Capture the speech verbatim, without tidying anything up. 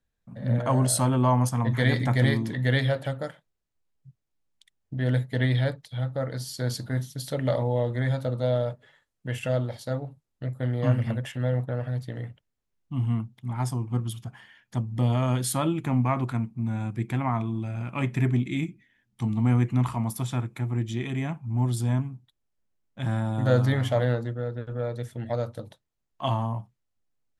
اول السؤال اللي هو مثلا حاجات جري بتاعت جريت ال... جري هات هاكر. بيقول لك جري هات هاكر اس سكيورتي تيستر. لا، هو جري هاتر ده بيشتغل لحسابه، ممكن يعمل حاجات مهم. شمال، ممكن يعمل حاجات يمين. مهم. على حسب البيربز بتاع. طب آه، السؤال اللي كان بعده كان آه، بيتكلم على الاي تريبل اي ثمانمائة واثنين خمستاشر كفرج اريا مور ذان. ده دي مش اه علينا، دي بقى دي بقى دي في المحاضرة التالتة. اه